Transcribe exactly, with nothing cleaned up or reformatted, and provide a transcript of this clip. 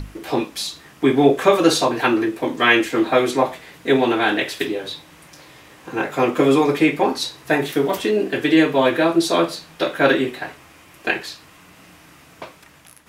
pumps. We will cover the solid handling pump range from Hoselock in one of our next videos. And that kind of covers all the key points. Thank you for watching a video by garden sites dot co dot U K. Thanks.